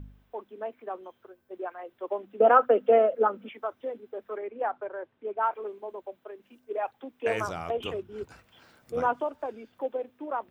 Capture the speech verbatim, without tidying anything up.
pochi mesi dal nostro insediamento. Considerate che l'anticipazione di tesoreria, per spiegarlo in modo comprensibile a tutti, è esatto. una specie di una sorta di scopertura